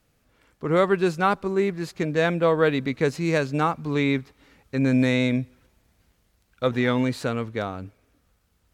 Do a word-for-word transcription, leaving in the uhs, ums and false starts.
But whoever does not believe is condemned already, because he has not believed in the name of the only Son of God.